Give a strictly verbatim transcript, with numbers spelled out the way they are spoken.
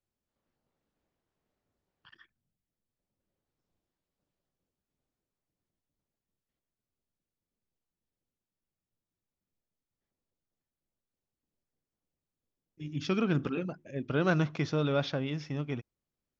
Y, y yo creo que el problema, el problema no es que eso le vaya bien, sino que